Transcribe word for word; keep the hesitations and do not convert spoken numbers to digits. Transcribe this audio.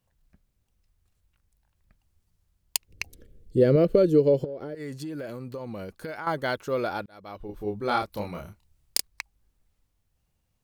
Yemeƒe dzoxɔxɔ ayi dzi le ŋdɔ me ke agatrɔ le aɖabaƒoƒo blaetɔ̃ me.